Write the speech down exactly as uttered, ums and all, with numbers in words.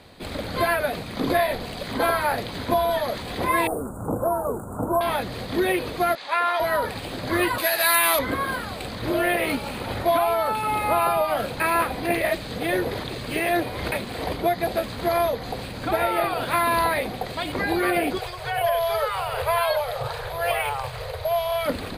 seven, six, nine, four, three, two, one. Reach for power. Reach it out. Three, four, power. Ah, here, here. Look at the stroke. Staying high. Three, four, power. Three, four.